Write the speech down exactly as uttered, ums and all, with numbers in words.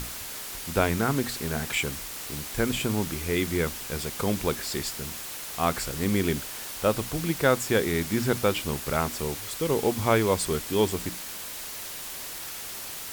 Dynamics in action. Intentional behavior as a complex system. Ak sa nemýlim, táto publikácia je dizertačnou prácou, s ktorou obhájila svoje filozofické